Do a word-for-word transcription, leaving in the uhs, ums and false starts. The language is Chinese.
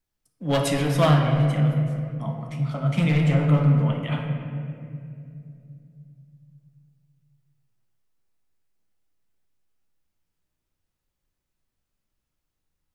我其实算林俊杰的粉丝啊，我听可能听林俊杰的歌更多一点。